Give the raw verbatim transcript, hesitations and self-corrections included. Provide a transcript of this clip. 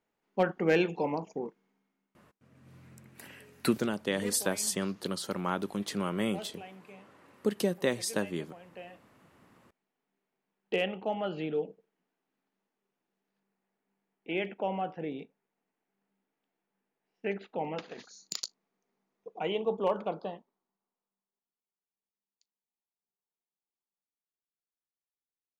or twelve comma four. Tudo na Terra está sendo transformado continuamente? Por que a Terra está viva? ten comma zero, eight comma three, six comma six. तो आइए इनको plot करते हैं.